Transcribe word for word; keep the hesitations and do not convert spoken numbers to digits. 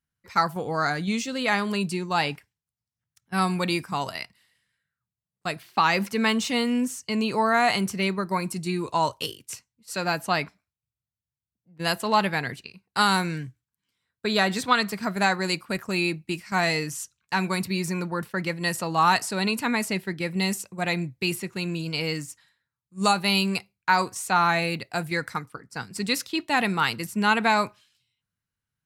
powerful aura. Usually I only do like, um, what do you call it? Like five dimensions in the aura. And today we're going to do all eight. So that's like, that's a lot of energy. Um, but yeah, I just wanted to cover that really quickly because I'm going to be using the word forgiveness a lot. So anytime I say forgiveness, what I basically mean is loving outside of your comfort zone. So just keep that in mind. It's not about